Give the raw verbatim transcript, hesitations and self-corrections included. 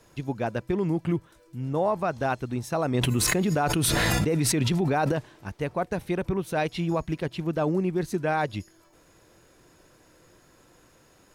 divulgada pelo núcleo, nova data do ensalamento dos candidatos deve ser divulgada até quarta-feira pelo site e o aplicativo da universidade.